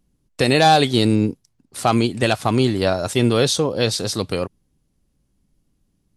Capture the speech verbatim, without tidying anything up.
Tener a alguien fami- de la familia haciendo eso es, es lo peor.